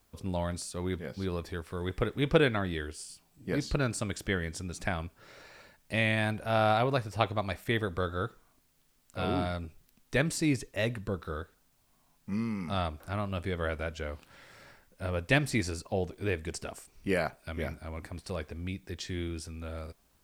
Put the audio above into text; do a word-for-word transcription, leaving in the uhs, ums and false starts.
in Lawrence, so we yes. we lived here for we put it we put in our years. Yes. We put in some experience in this town, and uh, I would like to talk about my favorite burger, um, Dempsey's Egg Burger. Mm. Um, I don't know if you ever had that, Joe, uh, but Dempsey's is old. They have good stuff. Yeah, I mean, yeah. when it comes to like the meat they choose and the